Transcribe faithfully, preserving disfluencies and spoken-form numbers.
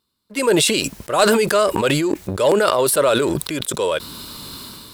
ప్రతి మనిషి ప్రాథమిక మరియు గౌణ అవసరాలు తీర్చుకోవాలి.